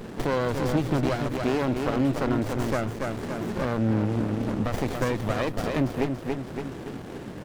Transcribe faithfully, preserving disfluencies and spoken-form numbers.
Es ist nicht nur die AfD und Trump, sondern es ist ja, ähm, was sich weltweit entwickelt.